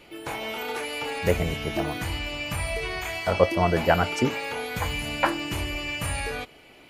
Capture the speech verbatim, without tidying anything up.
দেখে নিচ্ছি কেমন, তারপর তোমাদের জানাচ্ছি।